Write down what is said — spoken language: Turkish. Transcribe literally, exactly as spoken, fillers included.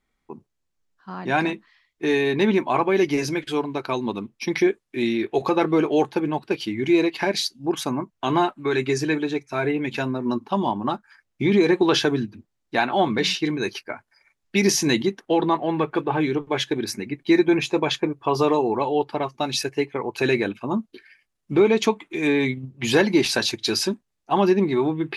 Harika. Yani e, ne bileyim arabayla gezmek zorunda kalmadım. Çünkü e, o kadar böyle orta bir nokta ki yürüyerek her Bursa'nın ana böyle gezilebilecek tarihi mekanlarının tamamına yürüyerek ulaşabildim. Yani Hı. on beş yirmi dakika. Birisine git, oradan on dakika daha yürü, başka birisine git. Geri dönüşte başka bir pazara uğra, o taraftan işte tekrar otele gel falan. Böyle çok e, güzel geçti açıkçası. Ama dediğim gibi bu bir